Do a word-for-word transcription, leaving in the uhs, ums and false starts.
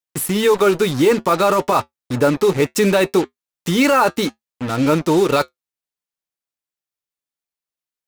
ಸಿಇಒಗಳ್ದು ಏನ್ ಪಗಾರೋಪ, ಇದಂತೂ ಹೆಚ್ಚಿಂದಾಯ್ತು. ತೀರಾ ಅತಿ. ನಂಗಂತೂ ರಕ್